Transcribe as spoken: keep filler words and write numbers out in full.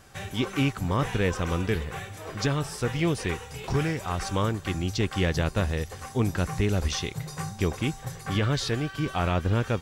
ये एकमात्र ऐसा मंदिर है जहां सदियों से खुले आसमान के नीचे किया जाता है उनका तेलाभिषेक, क्योंकि यहां शनि की आराधना का